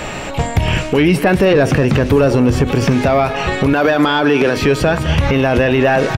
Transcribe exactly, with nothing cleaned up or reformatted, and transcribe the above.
Muy distante de las caricaturas donde se presentaba un ave amable y graciosa, en la realidad